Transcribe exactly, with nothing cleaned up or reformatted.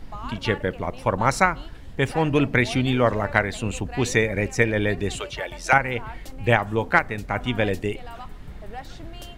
D C pe platforma sa, pe fondul presiunilor la care sunt supuse rețelele de socializare de a bloca tentativele de